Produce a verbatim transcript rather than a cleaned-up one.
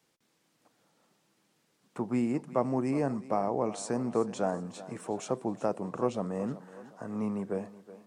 Tobit va morir en pau als cent dotze anys i fou sepultat honrosament en Nínive.